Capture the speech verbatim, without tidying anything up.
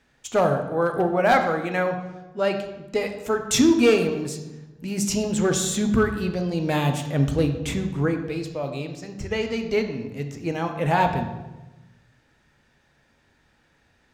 start or or whatever, you know, like that for two games, these teams were super evenly matched and played two great baseball games, and today they didn't. It's, you know, it happened.